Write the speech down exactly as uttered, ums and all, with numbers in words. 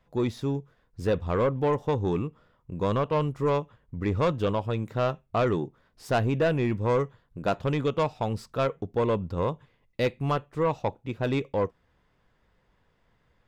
কৈছো যে ভাৰতবৰ্ষ হ'ল গণতন্ত্ৰ, বৃহৎ জনসংখ্যা আৰু চাহিদা নিৰ্ভৰ গাঁথনিগত সংস্কাৰ উপলব্ধ একমাত্ৰ শক্তিশালী অৰ্থ